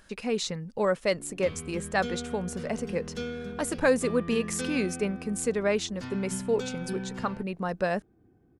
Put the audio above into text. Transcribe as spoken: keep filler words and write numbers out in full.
education or offence against the established forms of etiquette, I suppose it would be excused in consideration of the misfortunes which accompanied my birth.